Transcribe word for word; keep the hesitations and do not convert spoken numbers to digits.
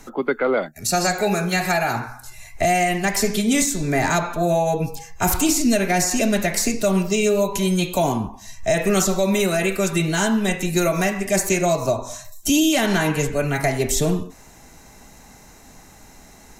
Ακούτε καλά? Σας ακούμε μια χαρά. Ε, να ξεκινήσουμε από αυτή η συνεργασία μεταξύ των δύο κλινικών, ε, του νοσοκομείου Ερίκος Ντινάν με τη Euromedica στη Ρόδο. Τι ανάγκες μπορεί να καλύψουν?